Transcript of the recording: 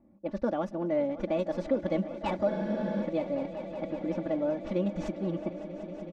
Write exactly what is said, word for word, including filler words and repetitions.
Jeg forstod, der var også nogen øh, tilbage, der så skød på dem. Ja, på, fordi at, øh, at vi kunne ligesom på den måde tvinge disciplin.